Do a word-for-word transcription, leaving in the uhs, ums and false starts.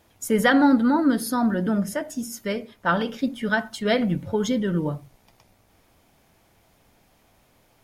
Ces amendements me semblent donc satisfaits par l'écriture actuelle du projet de loi.